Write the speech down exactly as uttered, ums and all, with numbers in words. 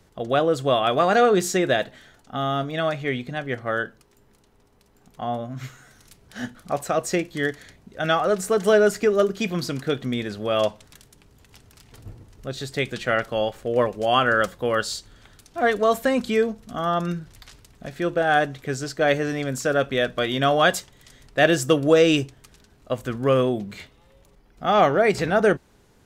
A well as well. I, why do I always say that? Um, you know what? Here, you can have your heart. I'll, I'll, I'll take your. Uh, no, let's let's let's keep, let's keep him some cooked meat as well. Let's just take the charcoal for water, of course. All right. Well, thank you. Um, I feel bad because this guy hasn't even set up yet. But you know what? That is the way of the rogue. All right, another